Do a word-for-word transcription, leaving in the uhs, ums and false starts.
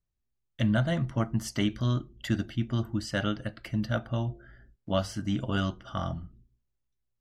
Another important staple to the people who settled at Kintampo was the oil palm.